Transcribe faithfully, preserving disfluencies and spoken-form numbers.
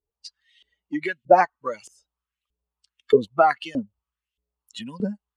You get back breath. It goes back in. Do you know that?